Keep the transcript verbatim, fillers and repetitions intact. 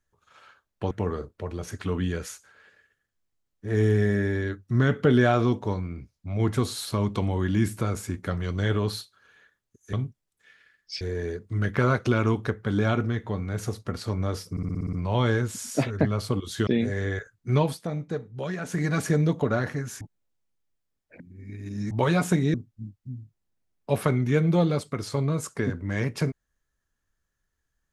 por, por, por las ciclovías. Eh, me he peleado con muchos automovilistas y camioneros. Eh, me queda claro que pelearme con esas personas no es la solución. Sí. Eh, no obstante, voy a seguir haciendo corajes y voy a seguir ofendiendo a las personas que me echen